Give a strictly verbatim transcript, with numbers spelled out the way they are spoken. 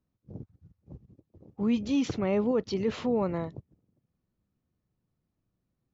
Уйди с моего телефона